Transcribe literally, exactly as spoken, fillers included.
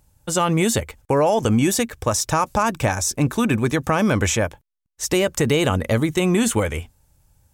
Amazon Music for all the music plus top podcasts included with your Prime membership. Stay up to date on everything newsworthy